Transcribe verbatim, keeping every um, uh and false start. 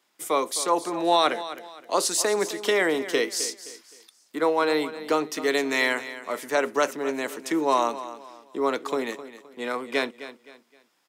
folks, soap and water. Also, same with your carrying case. You don't want any gunk to get in there, or if you've had a breath mint in there for too long, you want to clean it. You know, again,